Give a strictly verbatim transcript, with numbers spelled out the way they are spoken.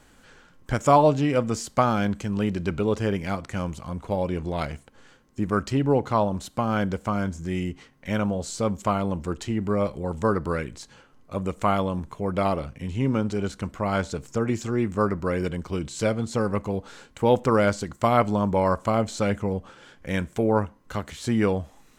Pathology of the spine can lead to debilitating outcomes on quality of life. The vertebral column spine defines the animal's subphylum Vertebra or vertebrates of the phylum Chordata. In humans, it is comprised of thirty-three vertebrae that include seven cervical, twelve thoracic, five lumbar, five sacral, and four coccygeal